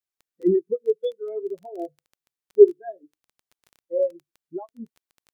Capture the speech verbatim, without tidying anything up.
and you're putting your finger over the hole to the vein, and nothing